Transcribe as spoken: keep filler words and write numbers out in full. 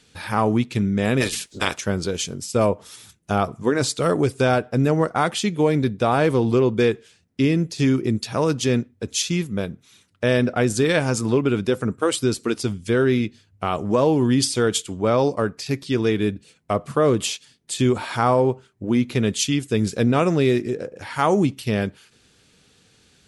how we can manage that transition. So uh, we're going to start with that. And then we're actually going to dive a little bit into intelligent achievement. And Isaiah has a little bit of a different approach to this, but it's a very uh, well-researched, well-articulated approach to how we can achieve things. And not only how we can,